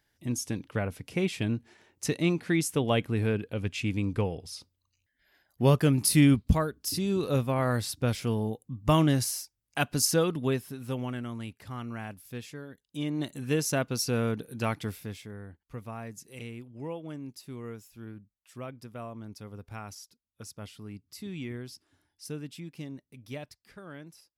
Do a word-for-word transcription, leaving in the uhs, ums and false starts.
instant gratification to increase the likelihood of achieving goals. Welcome to part two of our special bonus episode with the one and only Conrad Fisher. In this episode, Doctor Fisher provides a whirlwind tour through drug development over the past, especially two years, so that you can get current